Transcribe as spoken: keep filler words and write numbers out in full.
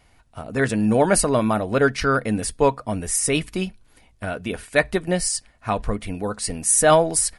Uh, there's an enormous amount of literature in this book on the safety, uh, the effectiveness, how protein works in cells,